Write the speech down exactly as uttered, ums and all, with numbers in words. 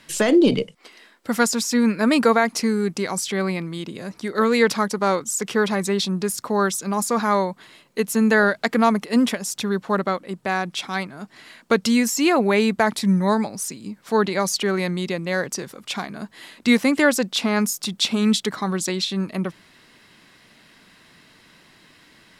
defended it. Professor Soon, let me go back to the Australian media. You earlier talked about securitization discourse and also how it's in their economic interest to report about a bad China. But do you see a way back to normalcy for the Australian media narrative of China? Do you think there's a chance to change the conversation and the